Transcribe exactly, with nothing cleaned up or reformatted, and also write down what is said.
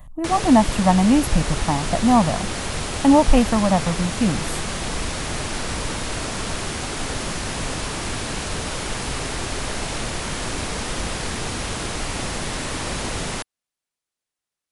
We want enough to run a newspaper plant at Millville, and we'll pay for whatever we use.